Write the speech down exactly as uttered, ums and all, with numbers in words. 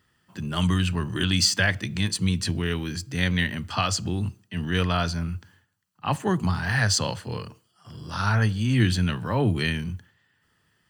the numbers were really stacked against me to where it was damn near impossible, and realizing I've worked my ass off for a lot of years in a row, and